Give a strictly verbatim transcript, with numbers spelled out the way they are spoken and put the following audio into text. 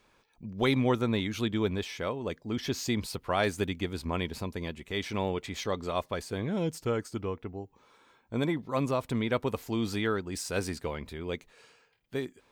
way more than they usually do in this show. Like, Lucius seems surprised that he'd give his money to something educational, which he shrugs off by saying, oh, it's tax deductible. And then he runs off to meet up with a floozy, or at least says he's going to. Like, they